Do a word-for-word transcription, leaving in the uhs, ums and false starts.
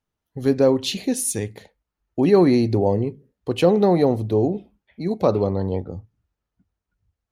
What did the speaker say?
Wydał cichy syk, ujął jej dłoń, pociągnął ją w dół i upadła na niego.